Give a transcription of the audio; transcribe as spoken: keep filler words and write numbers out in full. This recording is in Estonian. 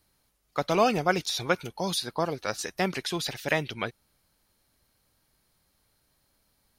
Kataloonia valitsus on võtnud kohustuse korraldada septembriks uus referendum.